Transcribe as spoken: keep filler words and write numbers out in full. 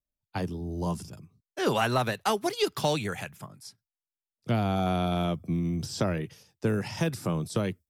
I love them. Oh, I love it. Oh, what do you call your headphones? Uh, sorry, they're headphones. So I